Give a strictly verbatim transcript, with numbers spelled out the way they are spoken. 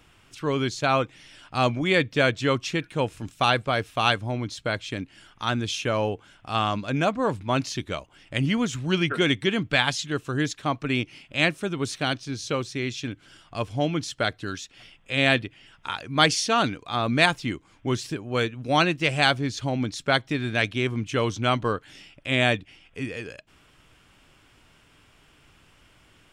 throw this out. Um, we had uh, Joe Chitko from five by five Home Inspection on the show um, a number of months ago, and he was really sure. good, a good ambassador for his company and for the Wisconsin Association of Home Inspectors. And uh, my son, uh, Matthew, was th- wanted to have his home inspected, and I gave him Joe's number. And uh,